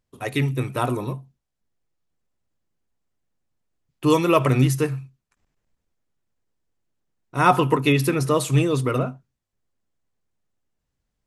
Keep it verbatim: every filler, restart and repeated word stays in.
Hay que intentarlo, ¿no? ¿Tú dónde lo aprendiste? Ah, pues porque viste en Estados Unidos, ¿verdad?